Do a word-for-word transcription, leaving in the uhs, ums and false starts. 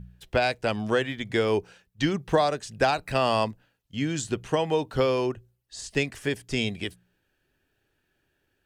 It's packed. I'm ready to go. dude products dot com. Use the promo code stink fifteen to get